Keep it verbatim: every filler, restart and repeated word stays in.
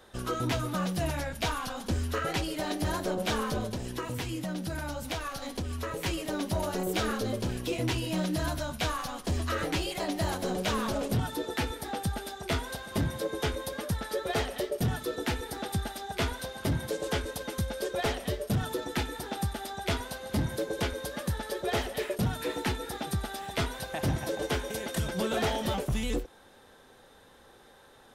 I'm on my third bottle, I need another bottle. I see them girls wildin', I see them boys smiling. Give me another bottle, I need another bottle. Well, I'm on my fifth.